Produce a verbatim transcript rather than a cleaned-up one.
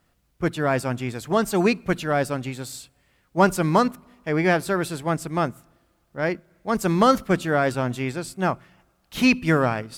put your eyes on Jesus. Once a week, put your eyes on Jesus. Once a month, hey, we have services once a month, right? Once a month, put your eyes on Jesus. No, keep your eyes